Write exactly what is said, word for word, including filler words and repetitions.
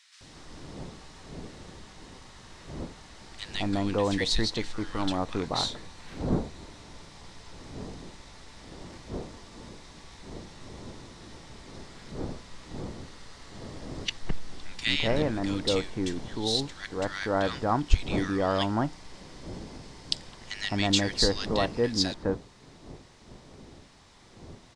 and then go into three sixty firmware toolbox. Okay, and then you go to Tools, Direct Drive Dump, D D R only, and then make sure it's selected, and it says